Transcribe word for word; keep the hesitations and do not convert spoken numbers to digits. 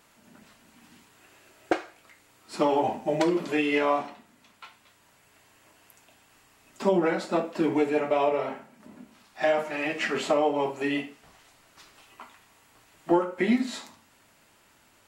So we'll move the uh, toe rest up to within about a half an inch or so of the workpiece.